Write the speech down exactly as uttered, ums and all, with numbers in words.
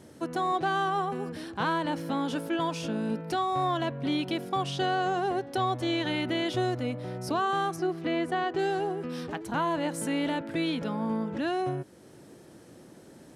En bas, à la fin je flanche, tant l'applique est franche, tant tirer des jeux, des soirs soufflés à deux, à traverser la pluie dans le